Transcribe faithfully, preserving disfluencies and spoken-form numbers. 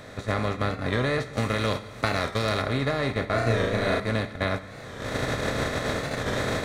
seamos más mayores, un reloj para toda la vida y que pase de generación en generación.